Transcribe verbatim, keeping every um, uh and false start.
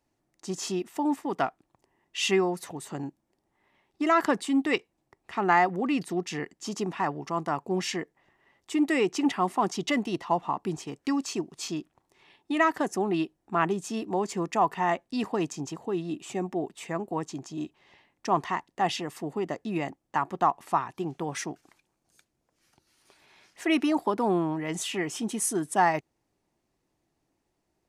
极其丰富的石油储存。伊拉克军队看来无力阻止激进派武装的攻势，军队经常放弃阵地逃跑，并且丢弃武器。伊拉克总理马利基谋求召开议会紧急会议，宣布全国紧急状态，但是府会的议员达不到法定多数。菲律宾活动人士星期四在